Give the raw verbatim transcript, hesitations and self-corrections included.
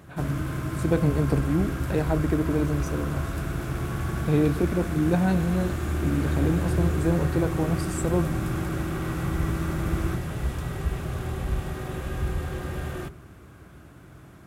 حد سيبك من انترفيو، اي حد كده كده لازم يسال نفسه. هي الفكره كلها ان انا اللي خلاني اصلا زي ما قلت لك هو نفس السبب